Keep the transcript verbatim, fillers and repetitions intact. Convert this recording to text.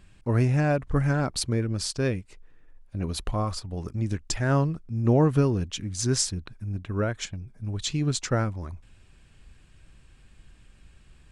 Or he had perhaps made a mistake, and it was possible that neither town nor village existed in the direction in which he was traveling.